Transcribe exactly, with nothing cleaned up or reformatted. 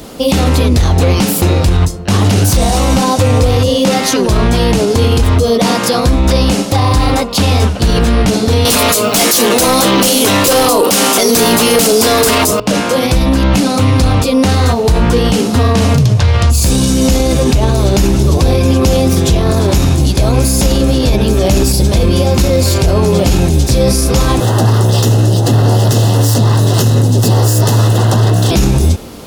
How can I break through? I can tell by the way that you want me to leave, but I don't think that I can't even believe that you want me to go and leave you alone. But when you come knocking, I won't be home. You see me when I'm gone, but when you're with John, you don't see me anyway, so maybe I'll just go away. Just like a just like a